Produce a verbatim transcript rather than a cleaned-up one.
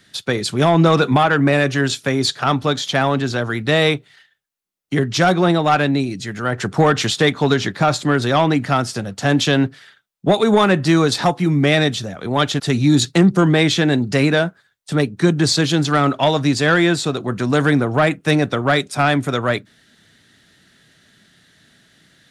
space. We all know that modern managers face complex challenges every day. You're juggling a lot of needs. Your direct reports, your stakeholders, your customers, they all need constant attention. What we want to do is help you manage that. We want you to use information and data to make good decisions around all of these areas so that we're delivering the right thing at the right time for the right